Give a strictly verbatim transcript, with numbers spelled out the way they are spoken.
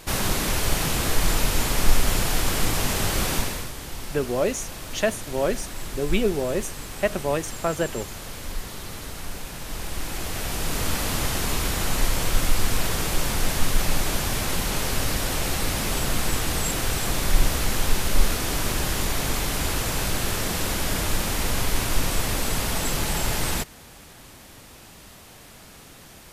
The voice, chest voice, the wheel voice, head voice, falsetto.